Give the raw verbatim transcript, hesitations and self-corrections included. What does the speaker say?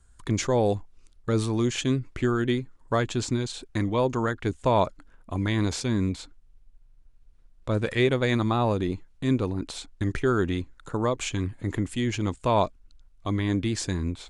control, resolution, purity, righteousness, and well-directed thought, a man ascends. By the aid of animality, indolence, impurity, corruption, and confusion of thought, a man descends.